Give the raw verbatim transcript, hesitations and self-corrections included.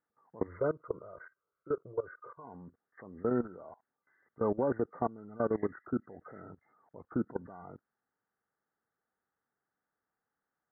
or gentleness, it was come from there. There was a coming, in other words, people came, or people died.